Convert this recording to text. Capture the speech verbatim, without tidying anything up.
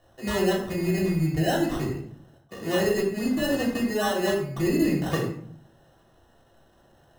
No, what can you be dancing? Well, if you said that you are not doing it,